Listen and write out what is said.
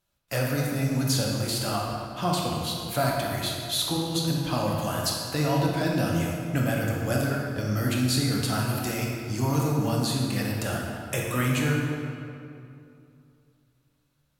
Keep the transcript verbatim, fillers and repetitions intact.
Everything would suddenly stop. Hospitals, factories, schools, and power plants, they all depend on you. No matter the weather, emergency, or time of day, you're the ones who get it done. At Grainger,